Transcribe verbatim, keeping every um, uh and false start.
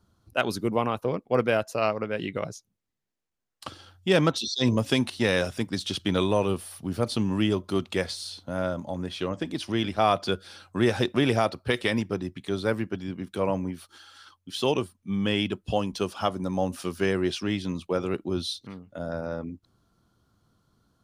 that was a good one, I thought. What about uh, what about you guys? Yeah, much the same. I think, yeah, I think there's just been a lot of, we've had some real good guests um, on this show. I think it's really hard to, really, really hard to pick anybody, because everybody that we've got on, we've, we've sort of made a point of having them on for various reasons, whether it was, mm. um,